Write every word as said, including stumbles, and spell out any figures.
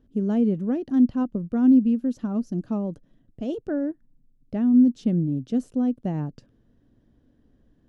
He lighted right on top of Brownie Beaver's house and called, "Paper!" down the chimney, just like that.